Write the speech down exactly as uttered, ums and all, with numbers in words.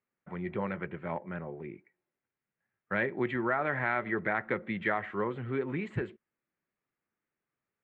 when you don't have a developmental league, right? Would you rather have your backup be Josh Rosen, who at least has